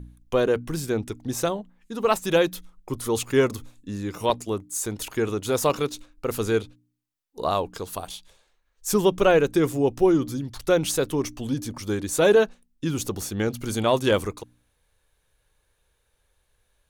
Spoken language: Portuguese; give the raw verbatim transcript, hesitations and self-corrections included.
para Presidente da Comissão e do braço direito, cotovelo esquerdo e rótula de centro-esquerda de José Sócrates para fazer lá o que ele faz. Silva Pereira teve o apoio de importantes setores políticos da Ericeira e do estabelecimento prisional de Évora.